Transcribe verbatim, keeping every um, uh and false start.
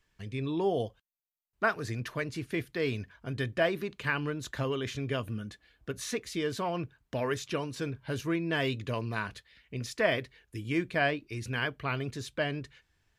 in law. That was in twenty fifteen, under David Cameron's coalition government. But six years on, Boris Johnson has reneged on that. Instead, the U K is now planning to spend